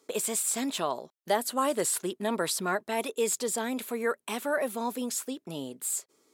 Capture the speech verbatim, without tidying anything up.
is essential. That's why the Sleep Number Smart Bed is designed for your ever-evolving sleep needs.